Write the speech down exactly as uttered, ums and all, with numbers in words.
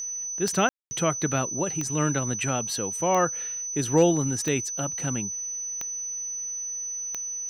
This time, he talked about what he's learned on the job so far, his role in the state's upcoming